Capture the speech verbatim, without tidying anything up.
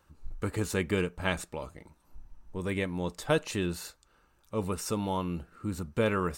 because they're good at pass blocking? Will they get more touches over someone who's a better